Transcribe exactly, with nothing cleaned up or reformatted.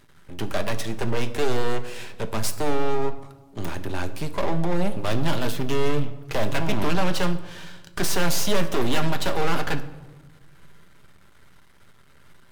Itu keadaan cerita mereka. Lepas tu hmm, ada lagi kot umur eh. Banyaklah sudah kan. hmm. Tapi itulah macam keserasian tu yang macam orang akan